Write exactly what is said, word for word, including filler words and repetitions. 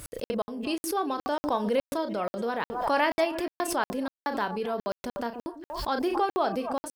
ଏବଂ ବିଶ୍ୱ ମତ କଂଗ୍ରେସ ଦଳ ଦ୍ୱାରା କରାଯାଇଥିବା ସ୍ୱାଧୀନତା ଦାବିର ବୈଧତାକୁ ଅଧିକରୁ ଅଧିକ